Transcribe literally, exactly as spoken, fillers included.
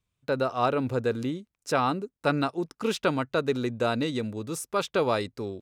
ಆಟದ ಆರಂಭದಲ್ಲಿ ಚಾಂದ್ ತನ್ನ ಉತ್ಕೃಷ್ಟ ಮಟ್ಟದಲ್ಲಿದ್ದಾನೆ ಎಂಬುದು ಸ್ಪಷ್ಟವಾಯಿತು.